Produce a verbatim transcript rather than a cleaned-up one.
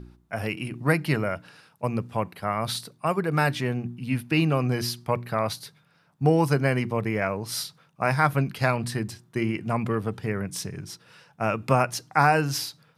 a regular on the podcast. I would imagine you've been on this podcast more than anybody else. I haven't counted the number of appearances, uh, but as